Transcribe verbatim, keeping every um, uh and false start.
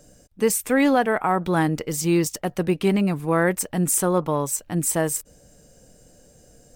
This three-letter R blend is used at the beginning of words and syllables and says